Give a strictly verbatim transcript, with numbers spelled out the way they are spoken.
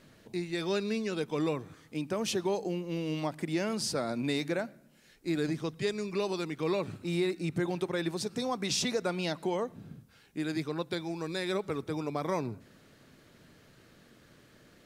Y llegó el niño de color. Então chegou um, uma criança negra. E le dijo, tiene un globo de mi color. E, e perguntou para ele, você tem uma bexiga da minha cor? E le dijo, no tengo uno negro, pero tengo uno marrón.